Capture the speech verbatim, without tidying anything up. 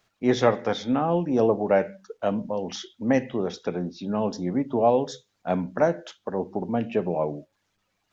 És artesanal i elaborat amb els mètodes tradicionals i habituals emprats per al formatge blau.